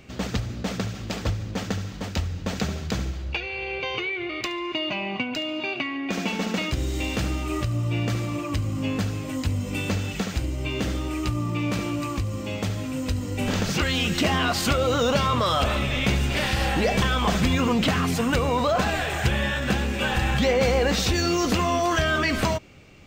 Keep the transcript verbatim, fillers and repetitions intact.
Castle Drama. Yeah, I'm a feeling Casanova. Get a shoes rolled at me for